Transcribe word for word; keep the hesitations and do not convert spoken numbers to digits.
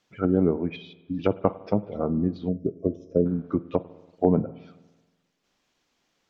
L'impérial russe. Il appartint à la maison de Holstein-Gottorp-Romanov.